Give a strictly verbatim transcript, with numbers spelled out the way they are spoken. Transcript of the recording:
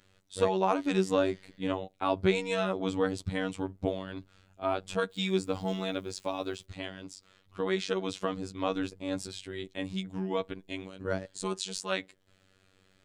So right. a lot of it is like, you know, Albania was where his parents were born. Uh, Turkey was the homeland of his father's parents. Croatia was from his mother's ancestry, and he grew up in England. Right. So it's just like,